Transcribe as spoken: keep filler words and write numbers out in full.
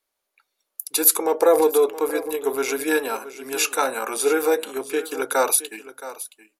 Dziecko ma prawo do odpowiedniego wyżywienia i mieszkania, rozrywek i opieki lekarskiej